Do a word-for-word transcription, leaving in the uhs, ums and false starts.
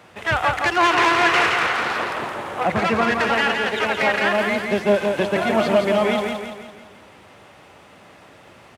Efectivamente, desde, desde aquí hemos Rabinovic.